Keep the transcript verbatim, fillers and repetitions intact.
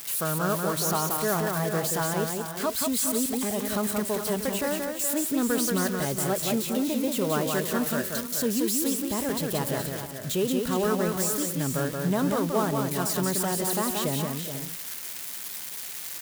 Firmer or softer on either side helps you sleep at a comfortable temperature. Sleep Number smart beds let you individualize your comfort, so you sleep better together. J D Power rates Sleep Number number one in customer satisfaction